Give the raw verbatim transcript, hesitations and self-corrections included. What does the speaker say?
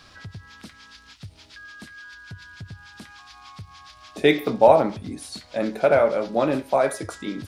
Take the bottom piece and cut out a one and five sixteenths